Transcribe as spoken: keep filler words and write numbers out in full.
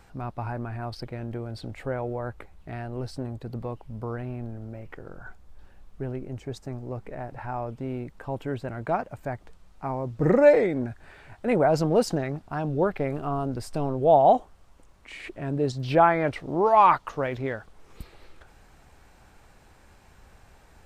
I'm out behind my house again doing some trail work and listening to the book Brain Maker. Really interesting look at how the cultures in our gut affect our brain. Anyway, as I'm listening, I'm working on the stone wall and this giant rock right here.